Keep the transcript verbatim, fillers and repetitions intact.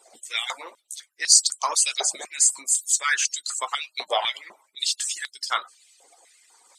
sagen, ist, außer dass mindestens zwei Stück vorhanden waren, nicht viel getan.